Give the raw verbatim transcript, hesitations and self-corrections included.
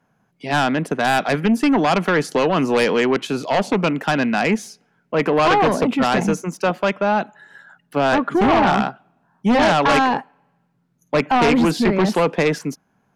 Yeah, I'm into that. I've been seeing a lot of very slow ones lately, which has also been kind of nice. Like a lot oh, of good surprises and stuff like that. But oh, cool. yeah, yeah, what, like uh, like Pig oh, was super curious. slow paced and